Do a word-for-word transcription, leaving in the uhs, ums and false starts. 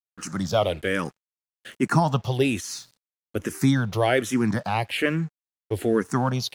but he's out on bail. You call the police, but the fear drives you into action before authorities